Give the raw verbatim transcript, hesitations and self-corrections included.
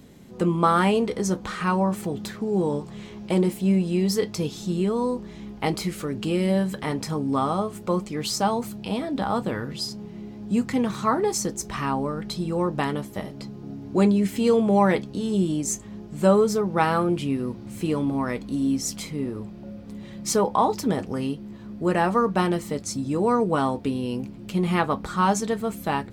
The mind is a powerful tool, and if you use it to heal and to forgive and to love both yourself and others, you can harness its power to your benefit. When you feel more at ease, those around you feel more at ease too. So ultimately, whatever benefits your well-being can have a positive effect